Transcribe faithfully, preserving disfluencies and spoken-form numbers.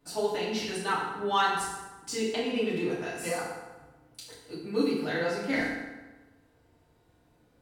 this whole thing. She does not want to anything to do with this. Yeah. Movie Claire doesn't care.